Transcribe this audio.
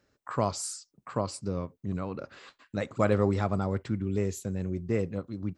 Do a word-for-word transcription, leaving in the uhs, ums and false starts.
cross cross the, you know, the like whatever we have on our to-do list, and then we did we